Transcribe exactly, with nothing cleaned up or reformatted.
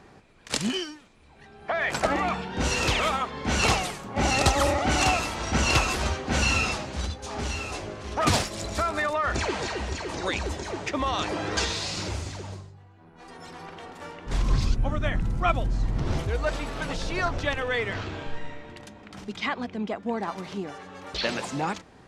Hey! Rebel, sound the alert! Great. Come on! Over there! Rebels! They're looking for the shield generator! We can't let them get word out we're here. Then let's not